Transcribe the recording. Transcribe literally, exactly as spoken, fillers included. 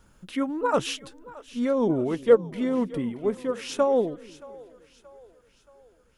You must. You, with your beauty, with your soul.